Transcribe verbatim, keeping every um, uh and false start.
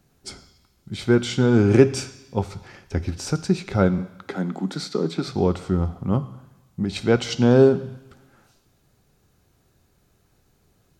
Ich werde schnell Ritt. Auf, da gibt es tatsächlich kein, kein gutes deutsches Wort für. Ne? Ich werde schnell